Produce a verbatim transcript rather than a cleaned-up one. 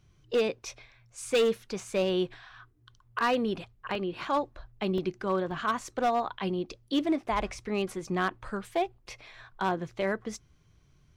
it safe to say, I need I need help, I need to go to the hospital, I need to, even if that experience is not perfect, uh, the therapist